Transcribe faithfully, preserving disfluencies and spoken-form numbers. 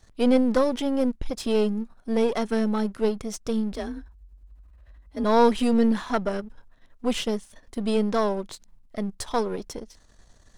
In indulging and pitying lay ever my greatest danger, and all human hubbub wisheth to be indulged and tolerated.